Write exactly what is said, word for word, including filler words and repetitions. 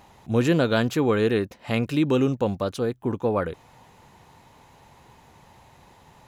म्हजे नगांचे वळेरेंत हँकली बलून पंपाचो एक कु़डको वाडय.